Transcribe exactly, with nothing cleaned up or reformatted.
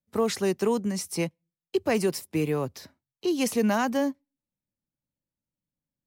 прошлые трудности и пойдет вперед. И если надо...